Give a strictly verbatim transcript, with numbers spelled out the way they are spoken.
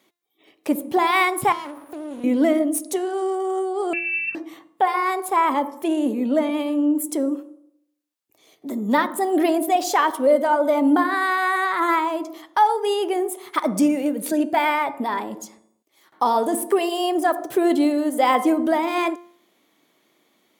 'Cause plants have feelings too. Plants have feelings too. The nuts and greens, they shout with all their might. Oh, vegans, how do you even sleep at night? All the screams of the produce as you blend